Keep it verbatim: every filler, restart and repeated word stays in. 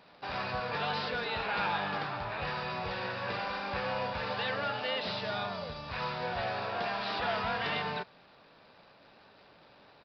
I'll show you how. They run this show. Sure run it.